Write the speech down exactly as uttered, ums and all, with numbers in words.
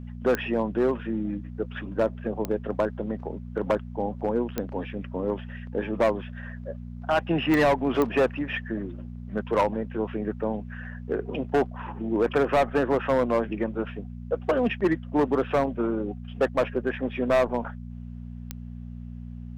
da região deles e da possibilidade de desenvolver trabalho também com, trabalho com, com eles, em conjunto com eles, ajudá-los a atingirem alguns objetivos que naturalmente eles ainda estão uh, um pouco atrasados em relação a nós, digamos assim. Foi um espírito de colaboração, de perceber como as coisas funcionavam